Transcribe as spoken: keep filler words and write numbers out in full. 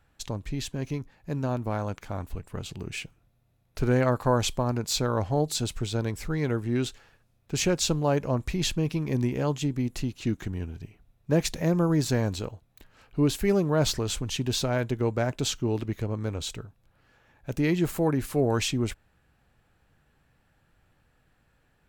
on peacemaking and nonviolent conflict resolution. Today, our correspondent Sarah Holtz is presenting three interviews to shed some light on peacemaking in the L G B T Q community. Next, Anne-Marie Zanzil, who was feeling restless when she decided to go back to school to become a minister. At the age of forty-four, she was